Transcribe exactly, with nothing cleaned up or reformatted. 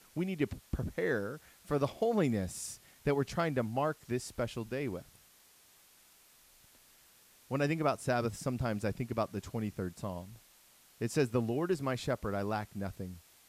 We need to p- prepare for the holiness that we're trying to mark this special day with. When I think about Sabbath, sometimes I think about the twenty-third Psalm. It says, "The Lord is my shepherd, I lack nothing.